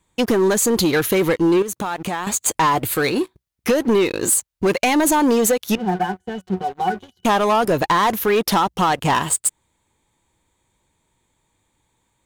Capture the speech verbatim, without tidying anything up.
You can listen to your favorite news podcasts ad-free. Good news! With Amazon Music, you have access to the largest catalog of ad-free top podcasts.